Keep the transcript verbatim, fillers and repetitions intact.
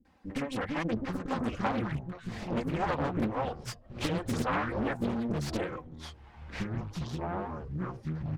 Because you're having difficulty hiring. If you have open roles, chances are you're feeling the skills. Chances are you're feeling